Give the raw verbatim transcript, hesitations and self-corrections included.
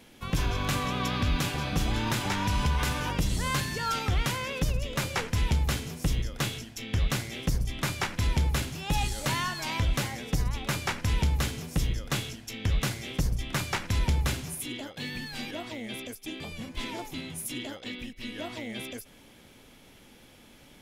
C L A P P, your hands.